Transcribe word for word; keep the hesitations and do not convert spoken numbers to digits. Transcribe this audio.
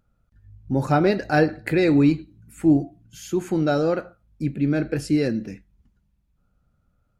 Mohamed Al-Krewi fu su fundador y primer presidente.